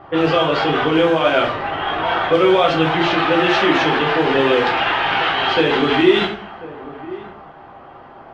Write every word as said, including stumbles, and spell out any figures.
Організована вболіває переважно більше глядачів, що заповнили цей двобій.